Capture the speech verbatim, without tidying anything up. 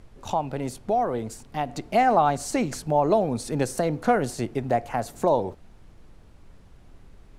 Companies' borrowings and the airline seeks more loans in the same currency in their cash flow.